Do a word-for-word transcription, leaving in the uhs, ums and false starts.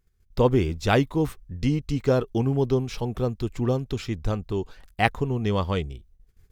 তবে জাইকোভ ডি টিকার অনুমোদন সংক্রান্ত চূড়ান্ত সিদ্ধান্ত এখনও নেওয়া হয়নি